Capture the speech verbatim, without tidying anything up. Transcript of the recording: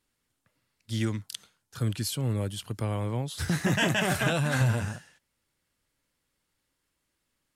Guillaume. Très bonne question, on aurait dû se préparer à l'avance.